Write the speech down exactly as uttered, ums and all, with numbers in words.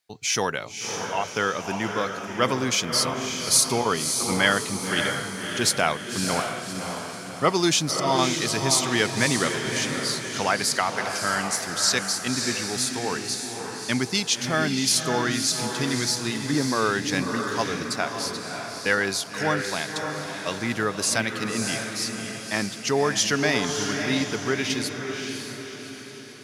Shorto, author of the new book Revolution Song, A Story of American Freedom, just out from Norton. Revolution Song is a history of many revolutions, kaleidoscopic turns through six individual stories, and with each turn these stories continuously re-emerge and recolor the text. There is Corn Planter, a leader of the Senecan Indians, and George Germain, who would lead the British's